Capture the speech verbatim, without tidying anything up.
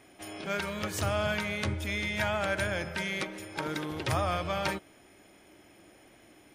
करू साईंची आरती, करू बाबा